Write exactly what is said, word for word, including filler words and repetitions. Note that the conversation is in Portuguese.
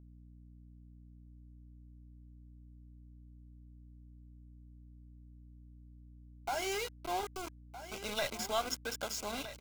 Aí, pronto, em legislar as prestações,